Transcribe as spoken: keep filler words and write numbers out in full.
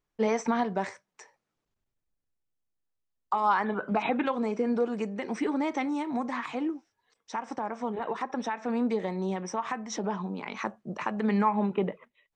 اللي هي اسمها البخت. اه انا ب- بحب الاغنيتين دول جدا، وفي اغنيه تانية مودها حلو، مش عارفه تعرفها ولا لا، وحتى مش عارفه مين بيغنيها، بس هو حد شبههم يعني، حد حد من نوعهم كده.